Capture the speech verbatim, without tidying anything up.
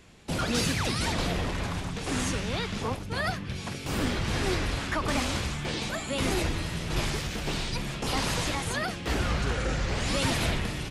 ここだ。ウェニス。